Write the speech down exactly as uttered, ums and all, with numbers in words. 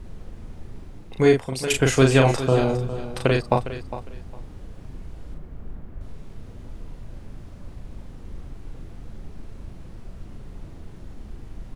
Oui, comme ça, je peux choisir entre, euh, entre les trois.